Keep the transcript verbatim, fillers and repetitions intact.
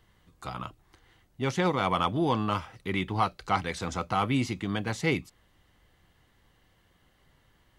Kana. Jo seuraavana vuonna, eli tuhatkahdeksansataaviisikymmentäseitsemän,